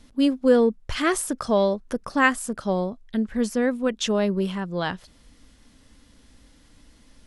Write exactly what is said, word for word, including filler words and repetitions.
We will pacicle the classical and preserve what joy we have left.